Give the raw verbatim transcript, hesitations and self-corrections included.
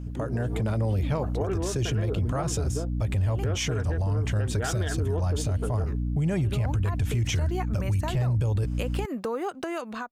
Partner can not only help with the decision-making process, but can help ensure the long-term success of your livestock farm. We know you can't predict the future, but we can build it.